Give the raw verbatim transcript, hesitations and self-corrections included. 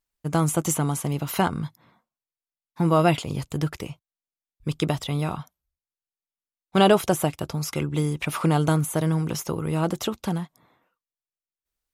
Vi har dansat tillsammans sedan vi var fem. Hon var verkligen jätteduktig. Mycket bättre än jag. Hon hade ofta sagt att hon skulle bli professionell dansare när hon blev stor och jag hade trott henne.